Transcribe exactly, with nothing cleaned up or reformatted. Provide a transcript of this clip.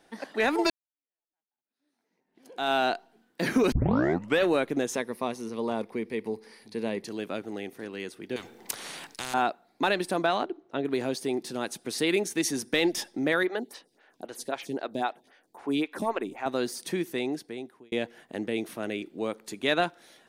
We haven't been... Uh, their work and their sacrifices have allowed queer people today to live openly and freely as we do. Uh, my name is Tom Ballard. I'm going to be hosting tonight's proceedings. This is Bent Merriment, a discussion about queer comedy, how those two things, being queer and being funny, work together.